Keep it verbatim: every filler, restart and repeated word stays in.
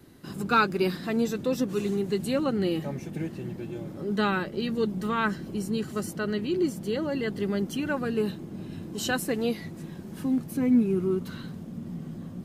в Гагре. Они же тоже были недоделанные. Там еще третьи недоделанные. Да, и вот два из них восстановили, сделали, отремонтировали. И сейчас они функционируют.